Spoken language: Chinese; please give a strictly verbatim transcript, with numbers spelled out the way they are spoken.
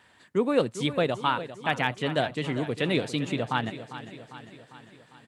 如果有机会的话，大家真的就是如果真的有兴趣的话呢，